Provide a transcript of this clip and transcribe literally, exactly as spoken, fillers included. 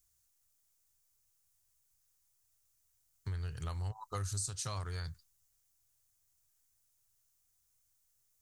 من لما هم ما كانوش لسه اتشهروا يعني.